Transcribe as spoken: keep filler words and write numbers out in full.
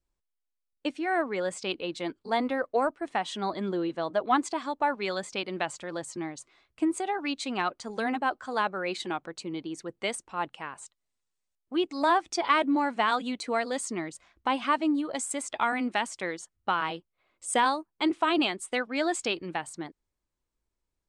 If you're a real estate agent, lender, or professional in Louisville that wants to help our real estate investor listeners, consider reaching out to learn about collaboration opportunities with this podcast. We'd love to add more value to our listeners by having you assist our investors buy, sell, and finance their real estate investment.